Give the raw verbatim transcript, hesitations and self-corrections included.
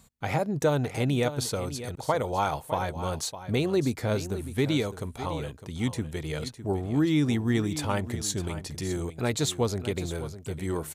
I hadn't done any episodes in quite a while, five months, mainly because the video component, the YouTube videos, were really, really time-consuming to do, and I just wasn't getting the, the viewer